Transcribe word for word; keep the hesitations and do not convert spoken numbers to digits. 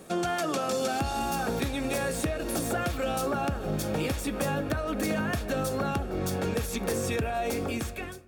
Ла-ла-ла, ты не мне сердце собрала, я тебя отдал, ты отдала, навсегда стирая из